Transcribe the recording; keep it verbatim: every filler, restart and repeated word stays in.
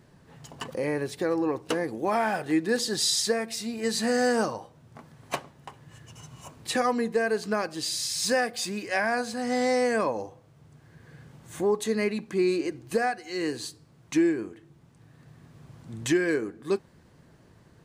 And it's got a little thing. Wow, dude, this is sexy as hell. Tell me that is not just sexy as hell. Full ten eighty p. That is, dude. Dude, look.